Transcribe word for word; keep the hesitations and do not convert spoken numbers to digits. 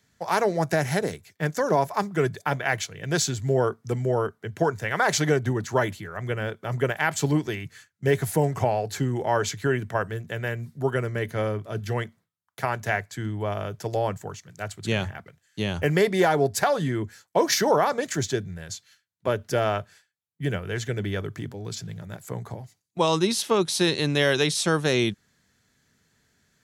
Well, I don't want that headache. And third off, I'm going to, I'm actually, and this is more, the more important thing, I'm actually going to do what's right here. I'm going to, I'm going to absolutely make a phone call to our security department, and then we're going to make a, a joint contact to, uh, to law enforcement. That's what's yeah. going to happen. Yeah. And maybe I will tell you, oh, sure, I'm interested in this. But, uh, you know, there's going to be other people listening on that phone call. Well, these folks in there, they surveyed